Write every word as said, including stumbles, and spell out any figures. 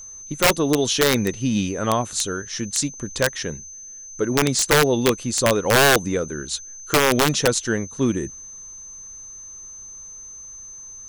He felt a little shame that he, an officer, should seek protection, but when he stole a look he saw that all the others, Colonel Winchester included,